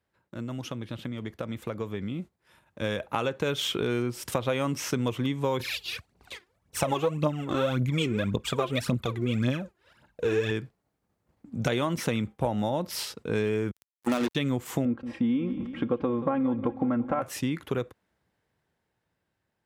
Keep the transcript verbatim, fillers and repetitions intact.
no muszą być naszymi obiektami flagowymi, ale też stwarzający możliwość samorządom gminnym, bo przeważnie są to gminy, dające im pomoc w znalezieniu funkcji, w przygotowywaniu dokumentacji, które